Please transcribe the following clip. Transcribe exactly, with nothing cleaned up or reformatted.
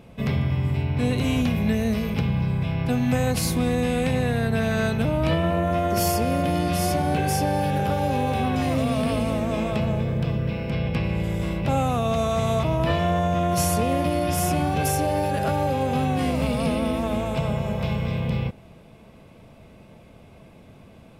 The evening, the mess we're in, I know. The city sunset over me. Oh, the city sunset over me.